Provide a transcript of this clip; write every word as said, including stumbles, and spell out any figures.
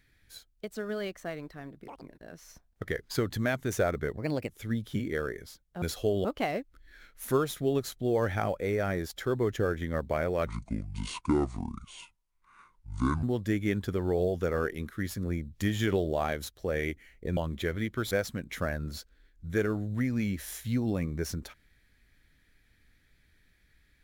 It's a really exciting time to be looking at this. Okay, so to map this out a bit, we're going to look at three key areas. Oh, this whole okay. First, we'll explore how A I is turbocharging our biological discoveries. Then we'll dig into the role that our increasingly digital lives play in longevity assessment trends that are really fueling this entire